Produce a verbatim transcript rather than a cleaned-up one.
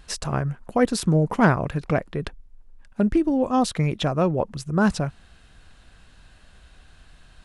This time quite a small crowd had collected, and people were asking each other what was the matter.